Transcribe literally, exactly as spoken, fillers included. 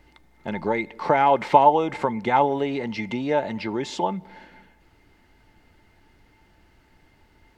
And a great crowd followed from Galilee and Judea and Jerusalem.